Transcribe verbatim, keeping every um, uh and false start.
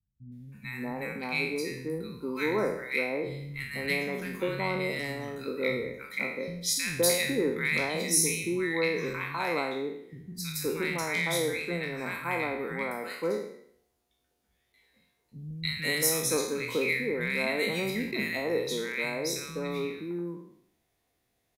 Nav navigate to Google Work, right? And then I can click on it and we'll go here. Okay. Step two, right? You can see where it's highlighted. So it hit my entire screen and I highlighted where I click. And then so to click here, right? And then you can edit this, right? So if you